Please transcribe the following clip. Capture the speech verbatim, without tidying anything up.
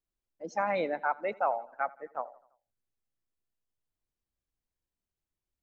ไม่ใช่นะครับได้สองนะครับได้สอง